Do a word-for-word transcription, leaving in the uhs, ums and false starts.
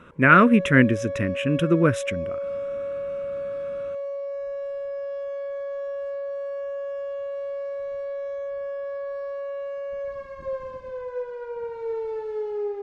Now he turned his attention to the western dial.